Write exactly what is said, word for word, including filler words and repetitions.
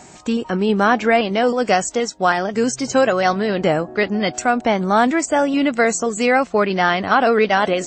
A mi madre no le gustas y le gusta todo el mundo, gritan at Trump en Londres. El Universal zero forty-nine autoridades